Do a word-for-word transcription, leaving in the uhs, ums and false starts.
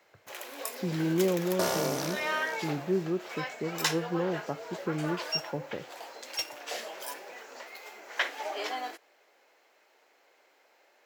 Il est néanmoins vendu les deux autres sièges revenant au Parti communiste français.